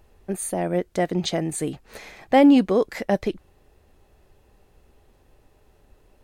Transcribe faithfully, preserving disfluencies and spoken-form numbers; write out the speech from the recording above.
and Sarah DeVincenzi. Their new book, A Picture